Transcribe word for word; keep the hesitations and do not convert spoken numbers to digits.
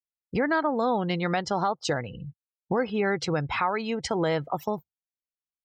You're not alone in your mental health journey. We're here to empower you to live a full